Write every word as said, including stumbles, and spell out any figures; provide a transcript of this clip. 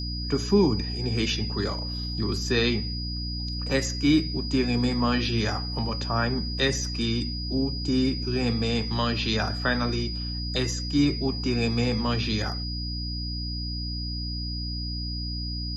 The food in Haitian Creole, you will say, est-ce que ou te reme manger? One more time, est-ce que ou te reme manger? Finally, est-ce que ou te reme manger?